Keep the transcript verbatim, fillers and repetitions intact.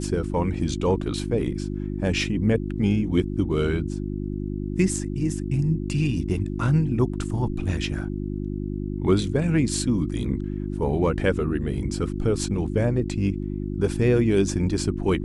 itself on his daughter's face as she met me with the words, "This is indeed an unlooked-for pleasure," was very soothing for whatever remains of personal vanity, the failures and disappointments